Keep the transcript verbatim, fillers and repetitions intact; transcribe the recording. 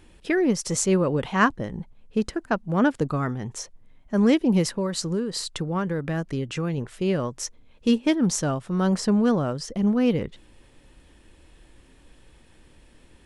Curious to see what would happen, he took up one of the garments, and leaving his horse loose to wander about the adjoining fields, he hid himself among some willows and waited.